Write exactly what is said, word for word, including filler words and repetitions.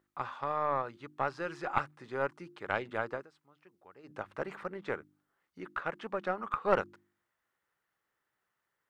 آہا یہ پزر زِ اتھ تجارتی کرایہ جائیدادس مز چھُ گۄڈے دفترٕکۍ فرنیچر یہ خرچہ بچاونُک حٲرت